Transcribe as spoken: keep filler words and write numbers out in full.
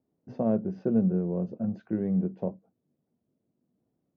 Inside the cylinder was unscrewing the top.